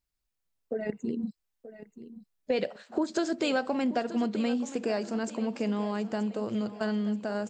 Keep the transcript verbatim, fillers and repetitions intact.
por el clima. Pero justo eso te iba a comentar, como tú me dijiste que hay zonas como que no hay tanto, no tantas